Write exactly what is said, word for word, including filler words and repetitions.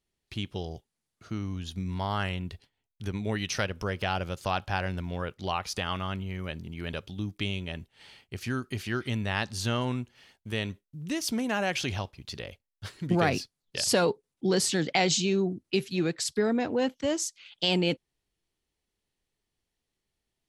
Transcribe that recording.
people whose mind, the more you try to break out of a thought pattern, the more it locks down on you and you end up looping. And if you're, if you're in that zone, then this may not actually help you today. because, right. Yeah. So listeners, as you, if you experiment with this and it